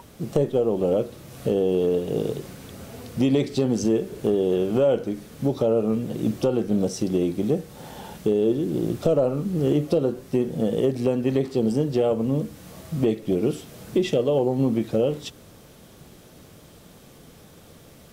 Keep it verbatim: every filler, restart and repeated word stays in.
Tekrar olarak e, dilekçemizi e, verdik. Bu kararın iptal edilmesiyle ilgili. E, kararın iptal etti, edilen dilekçemizin cevabını bekliyoruz. İnşallah olumlu bir karar çıkar.